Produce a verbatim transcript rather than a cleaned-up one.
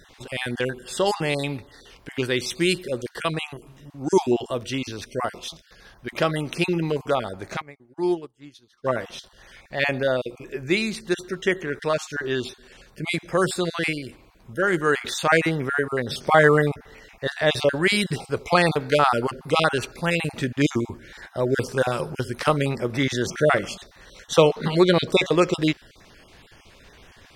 And they're so named because they speak of the coming rule of Jesus Christ, the coming kingdom of God, the coming rule of Jesus Christ. And uh, these, this particular cluster is, to me personally, very, very exciting, very, very inspiring. As I read the plan of God, what God is planning to do uh, with uh, with the coming of Jesus Christ. So we're going to take a look at these